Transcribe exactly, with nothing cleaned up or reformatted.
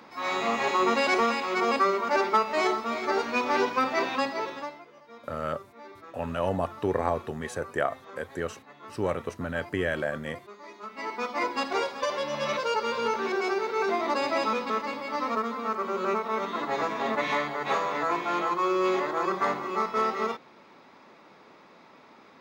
Öö, on ne omat turhautumiset ja että jos suoritus menee pieleen, niin